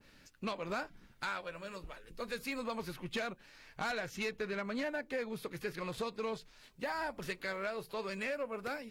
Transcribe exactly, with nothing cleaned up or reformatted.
No, ¿verdad? Ah, bueno, menos mal. Entonces sí nos vamos a escuchar a las siete de la mañana. Qué gusto que estés con nosotros. Ya, pues encargados todo enero, ¿verdad?